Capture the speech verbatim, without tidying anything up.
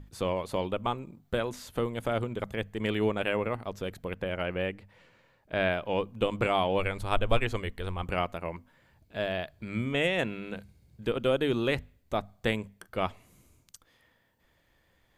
så sålde man päls för ungefär hundratrettio miljoner euro, alltså exportera iväg. Eh, och de bra åren så hade det varit så mycket som man pratar om. Eh, men då, då är det ju lätt att tänka